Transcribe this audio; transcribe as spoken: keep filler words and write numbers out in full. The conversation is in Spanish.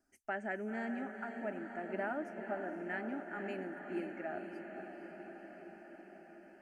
Pasar un año a cuarenta grados o pasar un año a menos diez grados.